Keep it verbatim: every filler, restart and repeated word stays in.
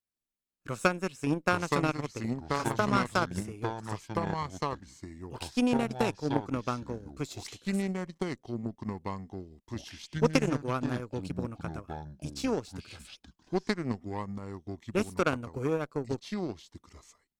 ロサンゼルスインターナショナルホテルカスタマーサービスへようこそ。お聞きになりたい項目の番号をプッシュしてください。ホテルのご案内をご希望の方はいちを押してください。ホテルのご案内をご希望の方はレストランのご予約をご希望してください。